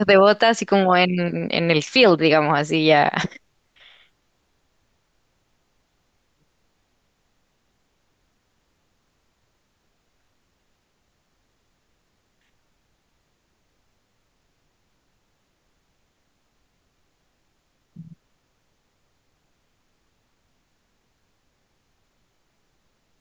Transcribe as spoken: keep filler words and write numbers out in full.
de bota así como en, en el field, digamos así ya.